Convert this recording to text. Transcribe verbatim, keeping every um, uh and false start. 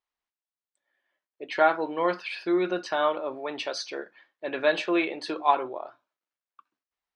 It traveled north through the town of Winchester and eventually into Ottawa.